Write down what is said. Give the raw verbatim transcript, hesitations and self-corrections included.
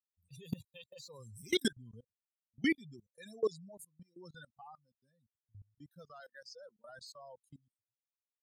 So if he could do it, we could do it. And it was more for me, it was an empowerment thing. Because like I said, what I saw Keith